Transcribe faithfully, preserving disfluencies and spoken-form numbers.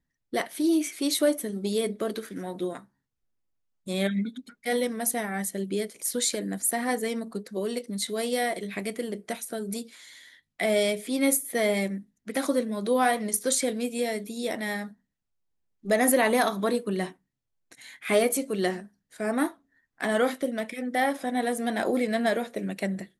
لا، في في شوية سلبيات برضو في الموضوع. يعني لما نيجي نتكلم مثلا على سلبيات السوشيال نفسها، زي ما كنت بقولك من شوية، الحاجات اللي بتحصل دي، آه في ناس آه بتاخد الموضوع ان السوشيال ميديا دي انا بنزل عليها اخباري كلها، حياتي كلها، فاهمة؟ انا روحت المكان ده فانا لازم أنا اقول ان انا روحت المكان ده.